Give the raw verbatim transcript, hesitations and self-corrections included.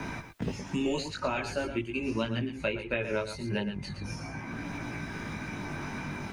Most cards are between one and five paragraphs in length.